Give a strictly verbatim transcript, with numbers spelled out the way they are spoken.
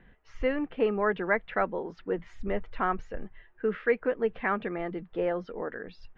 Soon came more direct troubles with Smith-Thompson, who frequently countermanded Gale's orders.